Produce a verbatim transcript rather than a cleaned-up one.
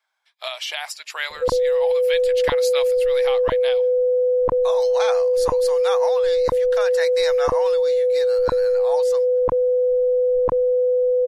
uh, Shasta trailers, you know, all the vintage kind of stuff that's really hot right now. Oh, wow. So so not only, if you contact them, not only will you get a, a, an awesome...